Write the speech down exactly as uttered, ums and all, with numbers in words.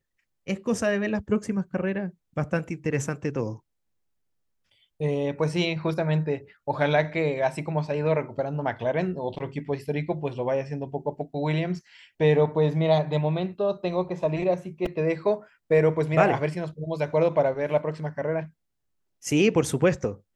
Es cosa de ver las próximas carreras, bastante interesante todo. Eh, pues sí, justamente, ojalá que así como se ha ido recuperando McLaren, otro equipo histórico, pues lo vaya haciendo poco a poco Williams, pero pues mira, de momento tengo que salir, así que te dejo, pero pues mira, a Vale, ver si nos ponemos de acuerdo para ver la próxima carrera. sí, por supuesto.